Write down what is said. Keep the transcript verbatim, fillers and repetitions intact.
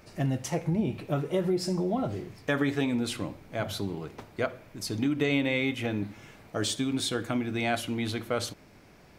and the technique of every single one of these. Everything in this room, absolutely. Yep, it's a new day and age, and our students are coming to the Aspen Music Festival.